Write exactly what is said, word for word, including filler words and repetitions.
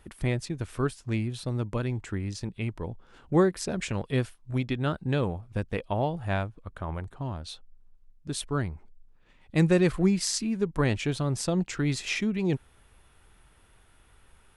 I'd fancy the first leaves on the budding trees in April were exceptional if we did not know that they all have a common cause, the spring, and that if we see the branches on some trees shooting in